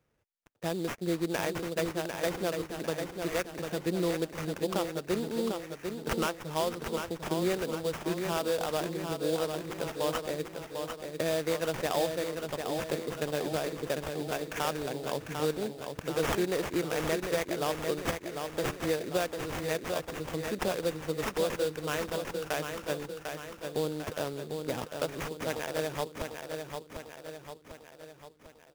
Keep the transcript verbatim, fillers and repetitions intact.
Dann müssen wir jeden einzelnen Rechner, Rechner über die direkte Verbindung mit diesem Drucker verbinden. Das mag zu Hause so funktionieren mit einem U S B-Kabel, aber im Büro, wenn man sich das vorstellt, äh, wäre das sehr aufwendig, das sehr aufwendig, wenn da überall diese ganzen Kabel lang laufen würden. Und das Schöne ist eben, ein Netzwerk erlaubt uns, dass wir über dieses Netz, auf diese Computer, über diese Ressource gemeinsam zugreifen können. Und ähm, ja, das ist sozusagen einer der Hauptsachen, einer der Hauptsachen, einer der Hauptsachen.